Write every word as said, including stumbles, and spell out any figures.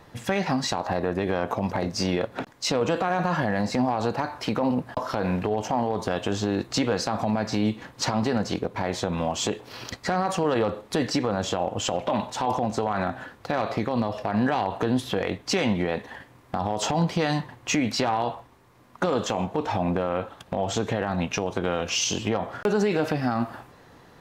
非常小台的这个空拍机了。其实我觉得大疆它很人性化的是，它提供很多创作者就是基本上空拍机常见的几个拍摄模式，像它除了有最基本的手手动操控之外呢，它有提供的环绕、跟随、渐远，然后冲天、聚焦。 各种不同的模式可以让你做这个使用，这是一个非常